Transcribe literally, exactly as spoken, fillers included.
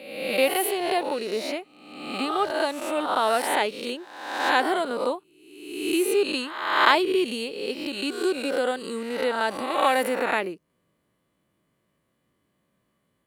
Data centre পরিবেশে remote control পাওয়ার cycling সাধারণত TCP IP দিয়ে একটি বিদ্যুৎ বিতরণ ইউনিটের মাধ্যমে করা যেতে পারে।